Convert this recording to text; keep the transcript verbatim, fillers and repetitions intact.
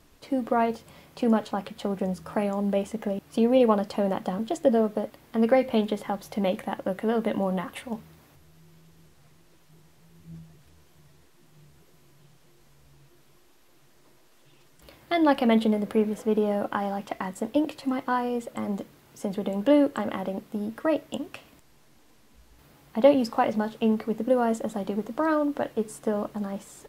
too bright, too much like a children's crayon basically. So you really want to tone that down just a little bit, and the grey paint just helps to make that look a little bit more natural. And like I mentioned in the previous video, I like to add some ink to my eyes, and since we're doing blue, I'm adding the grey ink. I don't use quite as much ink with the blue eyes as I do with the brown, but it's still a nice